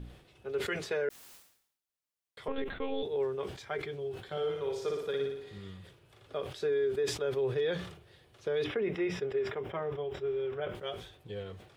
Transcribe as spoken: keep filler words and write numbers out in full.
and the front area conical or an octagonal cone or something mm. up to this level here. So it's pretty decent. It's comparable to the RepRap. Yeah.